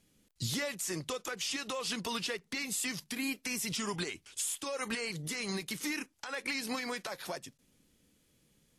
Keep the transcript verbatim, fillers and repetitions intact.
Ельцин, тот вообще должен получать пенсию в три тысячи рублей. Сто рублей в день на кефир, а на клизму ему и так хватит.